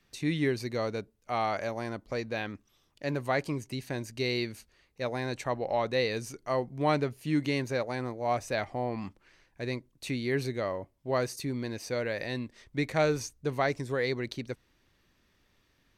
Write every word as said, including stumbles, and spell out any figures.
two years ago that uh, Atlanta played them, and the Vikings defense gave Atlanta trouble all day. It's uh, one of the few games that Atlanta lost at home, I think two years ago, was to Minnesota. And because the Vikings were able to keep the